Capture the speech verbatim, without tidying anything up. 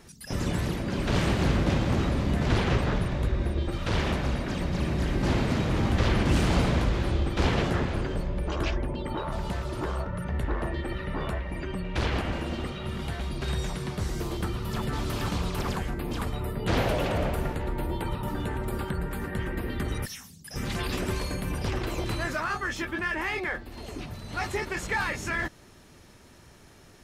Ship in that hangar! Let's hit the sky, sir!